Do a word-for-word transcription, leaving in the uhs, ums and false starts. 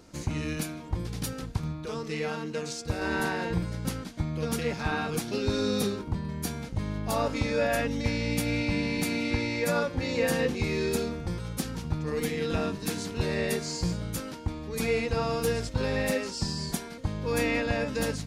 If you don't they understand, don't they have a clue of you and me, of me and you? For we love this place, we know this place, we live this